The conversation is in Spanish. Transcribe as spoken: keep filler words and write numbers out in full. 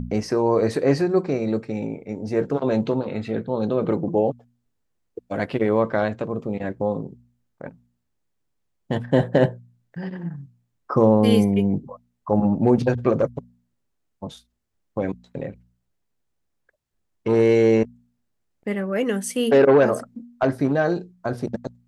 Eso, eso, eso es lo que, lo que en cierto momento me, en cierto momento me preocupó. Ahora que veo acá esta oportunidad con, bueno, Sí, sí. con, con muchas plataformas podemos tener. Eh, Pero bueno, sí. pero bueno, Así. al final, al final.